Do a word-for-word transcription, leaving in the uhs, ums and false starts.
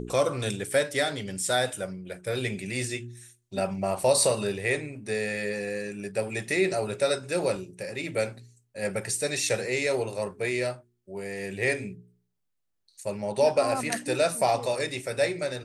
القرن اللي فات، يعني من ساعة لما الاحتلال الإنجليزي لما فصل الهند آه، لدولتين أو لثلاث دول تقريبا، آه، باكستان الشرقية والغربية والهند. فالموضوع بقى اه فيه ما فيش اختلاف عقائدي، فدايما